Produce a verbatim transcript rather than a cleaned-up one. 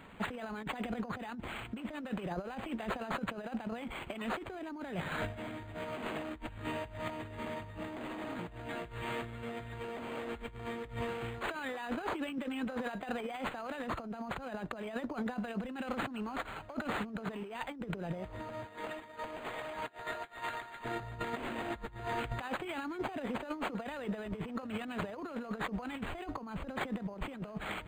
Castilla-La Mancha, que recogerá, dicen retirado. La cita es a las ocho de la tarde en el sitio de La Moraleja. Son las dos y veinte minutos de la tarde y a esta hora les contamos toda la actualidad de Cuenca, pero primero resumimos otros puntos del día en titulares. Castilla-La Mancha ha registrado un superávit de veinticinco millones de euros, lo que supone el cero coma cero siete por ciento